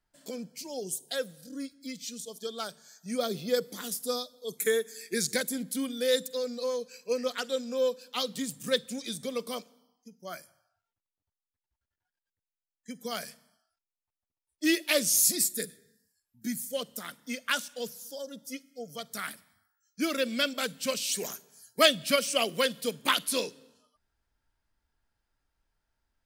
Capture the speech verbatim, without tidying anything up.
controls every issues of your life. You are here, pastor, okay, it's getting too late, oh no, oh no, I don't know how this breakthrough is going to come. Keep quiet. Keep quiet. He existed before time. He has authority over time. You remember Joshua, when Joshua went to battle,